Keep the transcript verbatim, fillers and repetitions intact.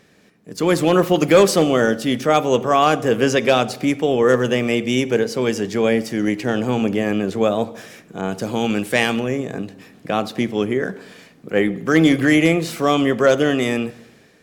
It's always wonderful to go somewhere, to travel abroad, to visit God's people wherever they may be, but it's always a joy to return home again as well, uh, to home and family and God's people here. But I bring you greetings from your brethren in